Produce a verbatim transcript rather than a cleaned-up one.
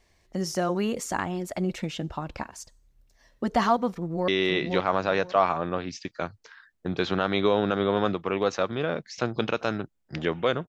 the Zoe Science and Nutrition Podcast. With the help of work, Eh, yo jamás había trabajado en logística. Entonces un amigo, un amigo me mandó por el WhatsApp, mira, que están contratando. Yo, bueno,